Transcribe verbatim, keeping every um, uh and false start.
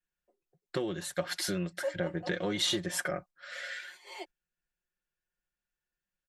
どうですか？普通のと比べて美味しいですか？